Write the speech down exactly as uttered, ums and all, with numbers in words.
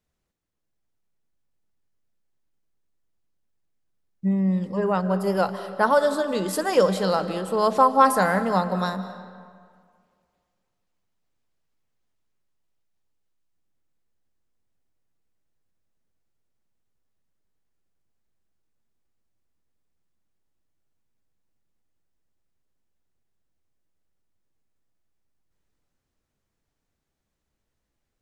嗯，我也玩过这个。然后就是女生的游戏了，比如说放花绳儿，你玩过吗？